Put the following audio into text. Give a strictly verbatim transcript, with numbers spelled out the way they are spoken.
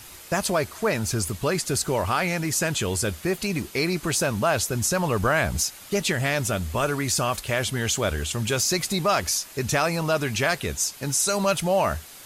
That's why Quince is the place to score high-end essentials at fifty to eighty percent less than similar brands. Get your hands on buttery soft cashmere sweaters from just sixty bucks, Italian leather jackets, and so much more.